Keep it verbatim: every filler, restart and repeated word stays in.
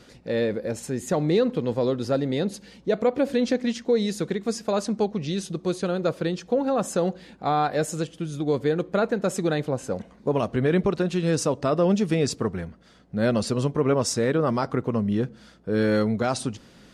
é, esse aumento no valor dos alimentos, e a própria frente já criticou isso. Eu queria que você falasse um pouco disso, do posicionamento da frente com relação a essas atitudes do governo para tentar segurar a inflação. Vamos lá, primeiro é importante ressaltar de onde vem esse problema, né? Nós temos um problema sério na macroeconomia, é, um gasto de